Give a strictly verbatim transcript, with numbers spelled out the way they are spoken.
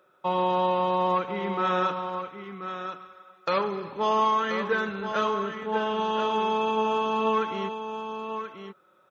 قائما أو قاعدا أو قائما